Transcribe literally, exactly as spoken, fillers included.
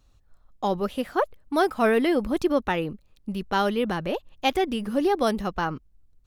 অৱশেষত মই ঘৰলৈ উভতিব পাৰিম। দীপাৱলীৰ বাবে এটা দীঘলীয়া বন্ধ পাম।